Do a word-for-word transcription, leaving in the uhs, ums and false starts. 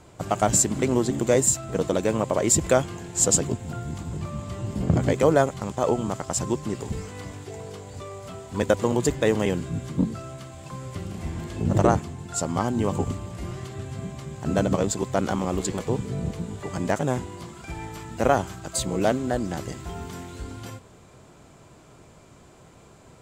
Apakah simpleng logic to guys, pero talagang mapapaisip ka sa sagot. Baka ikaw lang ang taong makakasagot nito. May tatlong logic tayo ngayon. Tara, samahan niyo ako. Handa na ba kayong sagutan ang mga logic na to? Kung handa ka na, tara at simulan na natin.